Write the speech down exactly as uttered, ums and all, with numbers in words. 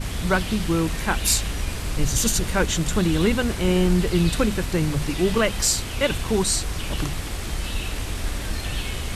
Rugby World Cups as assistant coach in twenty eleven and in twenty fifteen with the All Blacks. And of course,